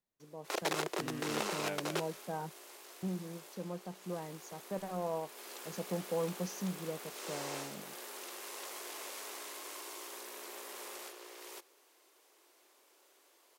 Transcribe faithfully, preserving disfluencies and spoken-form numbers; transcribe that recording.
sboccano, quindi Eh c'è beh. molta mh-mh, c'è molta affluenza, però è stato un po' impossibile perché